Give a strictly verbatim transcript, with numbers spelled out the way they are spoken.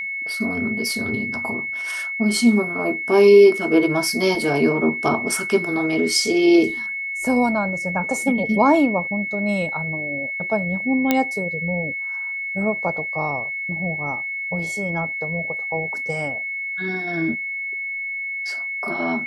そうなんですよね。なんか、美味しいものもいっぱい食べれますね。じゃあ、ヨーロッパ。お酒も飲めるし。そうなんですよね。私でもワインは本当に、あの、やっぱり日本のやつよりも、ヨーロッパとかの方が美味しいなって思うことが多くて、うん。そっか。